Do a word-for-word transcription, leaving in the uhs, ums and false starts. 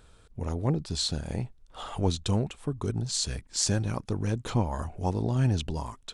What I wanted to say was, don't for goodness sake send out the red car while the line is blocked.